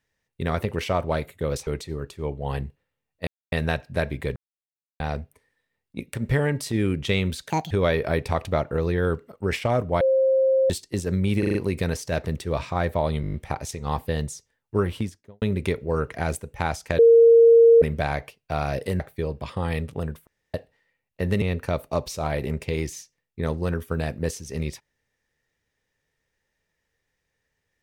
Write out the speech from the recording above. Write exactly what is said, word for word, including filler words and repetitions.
you know, I think Rachaad White could go as two oh two or two oh one, and, and that, that'd be good. Uh, compare him to James Cook, who I, I talked about earlier. Rachaad White just is immediately going to step into a high volume passing offense where he's going to get work as the pass catch running back uh, in the field behind Leonard Fournette, and then handcuff upside in case, you know, Leonard Fournette misses any time.